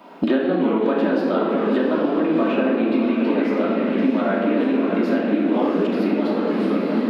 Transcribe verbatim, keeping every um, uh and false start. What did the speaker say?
ज्यांना बरोवपाचें आसता, जेन्ना कोंकणी भाशा ही जी लेखी आसता ती मराठी आनी हिंदीसाठी ऑलमोस्ट सेम आसता.